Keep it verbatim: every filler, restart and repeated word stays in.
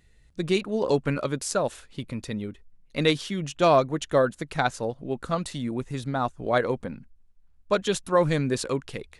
"The gate will open of itself," he continued, "and a huge dog which guards the castle will come to you with his mouth wide open. But just throw him this oatcake."